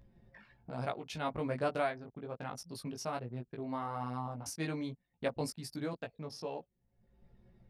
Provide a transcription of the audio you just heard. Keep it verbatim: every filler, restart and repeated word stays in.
Hra určená pro Mega Drive z roku devatenáct set osmdesát devět, kterou má na svědomí japonský studio Technosoft.